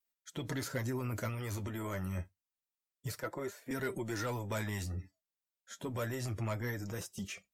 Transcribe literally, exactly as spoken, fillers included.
Что происходило накануне заболевания? Из какой сферы убежал в болезнь? Что болезнь помогает достичь?